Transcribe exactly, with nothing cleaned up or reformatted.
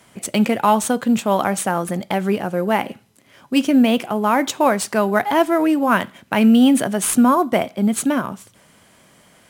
and could also control ourselves in every other way. We can make a large horse go wherever we want by means of a small bit in its mouth.